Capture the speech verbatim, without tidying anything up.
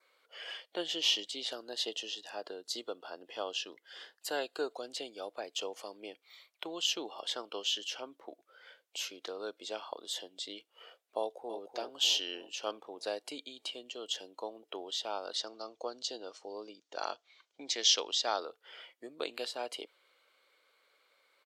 但是实际上那些就是他的基本盘的票数。在各关键摇摆州方面，多数好像都是川普取得了比较好的成绩，包括当时川普在第一天就成功夺下了相当关键的佛罗里达，并且守下了原本应该是他铁